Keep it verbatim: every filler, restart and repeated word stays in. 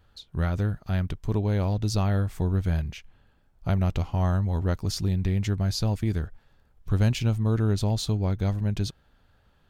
Rather, I am to put away all desire for revenge. I am not to harm or recklessly endanger myself either. Prevention of murder is also why government is